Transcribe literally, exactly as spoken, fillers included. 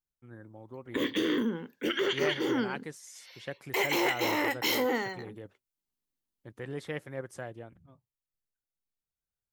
إن الموضوع بي يعني بينعكس بشكل سلبي على المذاكرة مش بشكل إيجابي. أنت ليه شايف إن هي بتساعد يعني؟ اه